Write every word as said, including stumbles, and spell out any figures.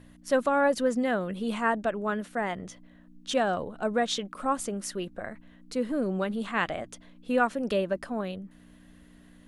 So far as was known, he had but one friend, Joe, a wretched crossing sweeper, to whom, when he had it, he often gave a coin.